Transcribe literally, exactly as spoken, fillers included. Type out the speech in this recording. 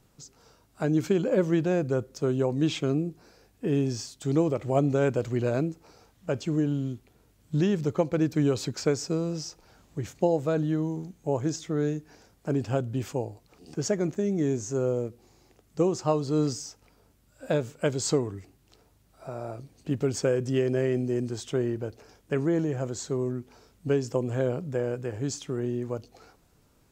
And you feel every day that uh, your mission is to know that one day that will end, but you will leave the company to your successors with more value, more history than it had before. The second thing is uh, those houses have, have a soul. Uh, people say D N A in the industry, but they really have a soul based on her, their, their history, what,